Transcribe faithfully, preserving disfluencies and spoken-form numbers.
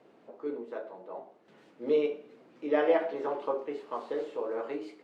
que nous attendons, mais il alerte les entreprises françaises sur le risque